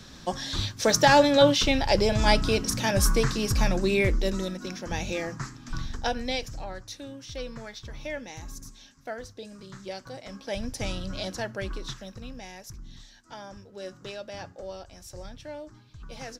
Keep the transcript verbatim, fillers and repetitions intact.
For styling lotion, I didn't like it. It's kind of sticky. It's kind of weird. Doesn't do anything for my hair. Up next are two Shea Moisture hair masks. First being the Yucca and Plantain Anti-Breakage Strengthening Mask um, with baobab oil and cilantro. It has